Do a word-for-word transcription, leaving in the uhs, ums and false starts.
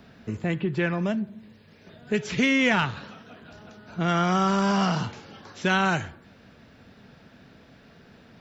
Thank you, gentlemen. It's here. Ah, so